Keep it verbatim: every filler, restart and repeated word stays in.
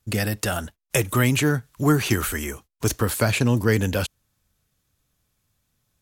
get it done. At Grainger, we're here for you with professional-grade industrial